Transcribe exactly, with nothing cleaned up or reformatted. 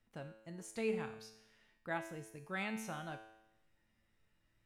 them in the State House. Grassley's the grandson of